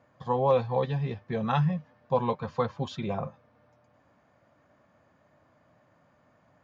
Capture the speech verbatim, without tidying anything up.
robo de joyas y espionaje, por lo que fue fusilada.